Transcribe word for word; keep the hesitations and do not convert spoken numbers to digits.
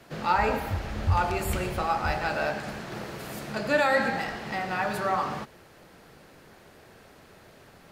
I obviously thought I had a, a good argument, and I was wrong.